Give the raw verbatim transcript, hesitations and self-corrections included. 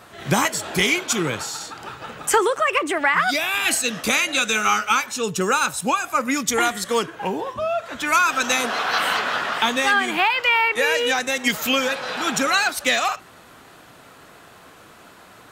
That's dangerous. To look like a giraffe? Yes, in Kenya there are actual giraffes. What if a real giraffe is going, oh, look, a giraffe, and then... And then going, you, hey, baby! Yeah, yeah, and then you flew it. No, giraffes get up.